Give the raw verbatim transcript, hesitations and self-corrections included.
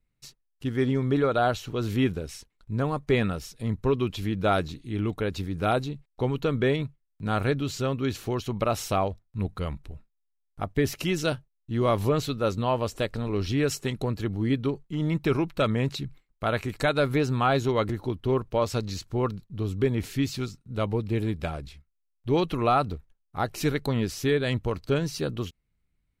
que veriam melhorar suas vidas, não apenas em produtividade e lucratividade, como também na redução do esforço braçal no campo. A pesquisa e o avanço das novas tecnologias têm contribuído ininterruptamente para que cada vez mais o agricultor possa dispor dos benefícios da modernidade. Do outro lado, há que se reconhecer a importância dos